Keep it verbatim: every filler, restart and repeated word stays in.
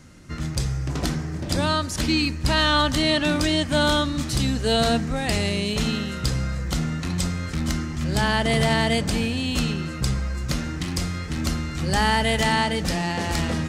Drums keep pounding a rhythm to the brain. La-da-da-da-dee, la-da-da-da-da.